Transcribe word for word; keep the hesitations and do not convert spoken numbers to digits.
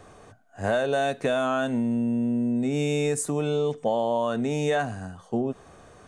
هلك عني سلطانيه.